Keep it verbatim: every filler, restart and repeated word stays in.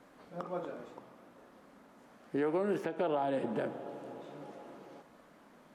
يقولون استقر عليه الدم.